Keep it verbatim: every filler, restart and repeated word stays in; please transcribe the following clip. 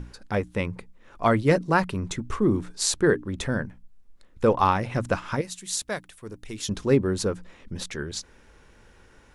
I think, are yet lacking to prove spirit return, though I have the highest respect for the patient labors of Mister